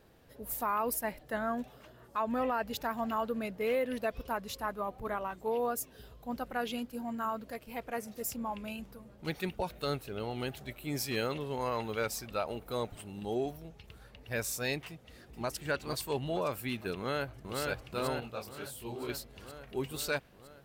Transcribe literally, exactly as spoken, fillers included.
o F A O Sertão. Ao meu lado está Ronaldo Medeiros, deputado estadual por Alagoas. Conta pra gente, Ronaldo, o que é que representa esse momento? Muito importante, né? Um momento de quinze anos, uma universidade, um campus novo, recente, mas que já transformou a vida, não é? No sertão, das pessoas. Hoje o sertão